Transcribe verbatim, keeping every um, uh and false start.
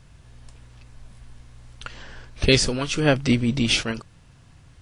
Okay, so once you have D V D shrink